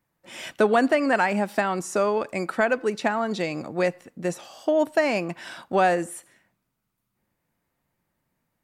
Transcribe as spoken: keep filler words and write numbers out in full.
The one thing that I have found so incredibly challenging with this whole thing was